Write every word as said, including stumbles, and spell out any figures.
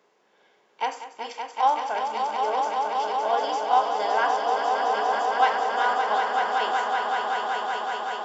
As if all thirteen years ago, she only spoke the last word with a white smile on her face.